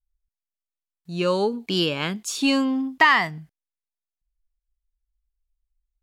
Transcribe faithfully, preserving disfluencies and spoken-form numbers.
有点清淡。